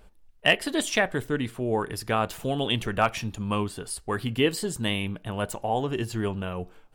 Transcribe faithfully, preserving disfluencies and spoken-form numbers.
Exodus chapter thirty-four is God's formal introduction to Moses, where he gives his name and lets all of Israel know,